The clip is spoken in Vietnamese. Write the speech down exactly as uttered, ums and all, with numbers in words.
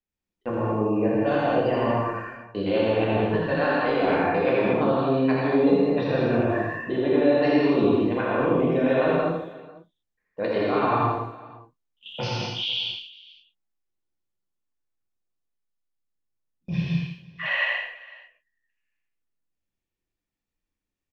Xong rồi gắn kết lại với nhau, thì em em cũng thích cái đó, ấy là kiểu em cũng hơi ham vui ấy nên là đi mấy cái thấy vui thì em bắt đầu muốn đi chơi lắm. Chỗ chị có không?